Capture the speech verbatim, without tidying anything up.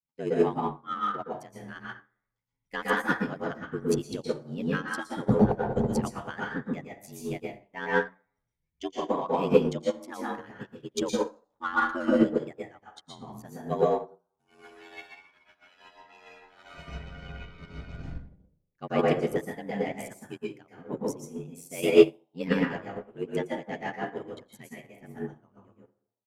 對方啊或者啊加上嗰個持續以亞洲本籌辦日子嘅間，中國國慶中秋佳節結束，跨區日日創新高。各位早晨，今日係十月九號星期四，以下有會針對大家報道詳細嘅新聞內容。